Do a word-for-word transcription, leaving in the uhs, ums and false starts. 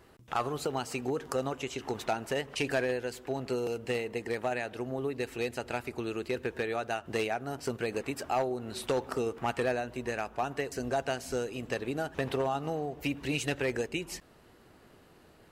A vrut să mă asigur că în orice circunstanțe, cei care răspund de degrevarea drumului, de fluența traficului rutier pe perioada de iarnă, sunt pregătiți, au în stoc materiale antiderapante, sunt gata să intervină pentru a nu fi prinși nepregătiți.